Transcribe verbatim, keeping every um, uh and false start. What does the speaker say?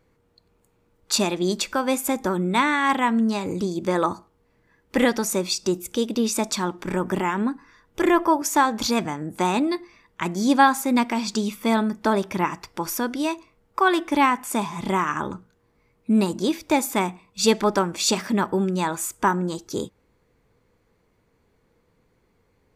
Červíčkovi se to náramně líbilo. Proto se vždycky, když začal program, prokousal dřevem ven a díval se na každý film tolikrát po sobě, kolikrát se hrál. Nedivte se, že potom všechno uměl z paměti.